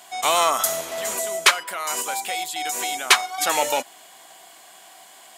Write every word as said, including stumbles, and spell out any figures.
Uh, YouTube dot com slash K G the Phenom. Turn my bump.